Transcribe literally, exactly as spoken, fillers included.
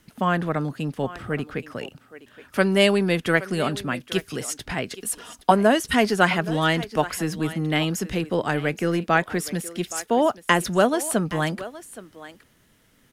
find what I'm looking for pretty quickly. From there, we move directly onto my gift list pages. On those pages, I have lined boxes with names of people I regularly buy Christmas gifts for, as well as some blank